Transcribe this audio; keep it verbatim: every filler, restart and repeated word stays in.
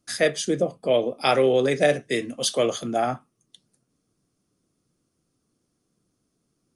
Achub swyddogol ar ôl ei dderbyn os gwelwch yn dda.